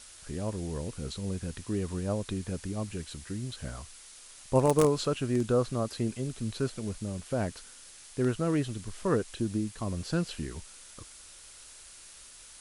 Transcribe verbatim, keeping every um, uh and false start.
The outer world has only that degree of reality that the objects of dreams have. But although such a view does not seem inconsistent with known facts, there is no reason to prefer it to the common sense view.